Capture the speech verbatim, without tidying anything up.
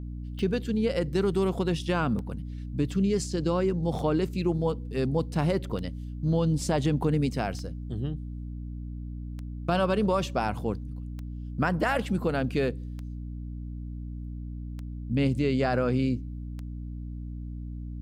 که بتونه یه عده رو دور خودش جمع کنه، بتونه یه صدای مخالفی رو متحد کنه، منسجم کنه، میترسه. بنابراین باهاش برخورد میکنه. من درک میکنم که مهدی یراحی